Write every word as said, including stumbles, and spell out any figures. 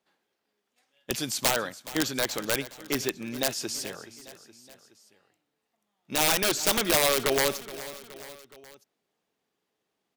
It's inspiring. Here's the next one. Ready? Is it necessary? Now, I know some of y'all are going to go, well, it's